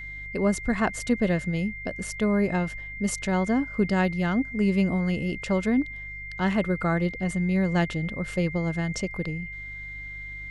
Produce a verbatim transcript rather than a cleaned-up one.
It was perhaps stupid of me, but the story of Mistrelda, who died young, leaving only eight children, I had regarded as a mere legend or fable of antiquity.